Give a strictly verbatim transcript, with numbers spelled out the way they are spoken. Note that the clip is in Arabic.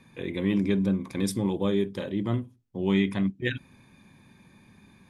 جميل جدا، كان اسمه الأبيض تقريبا، وكان فيها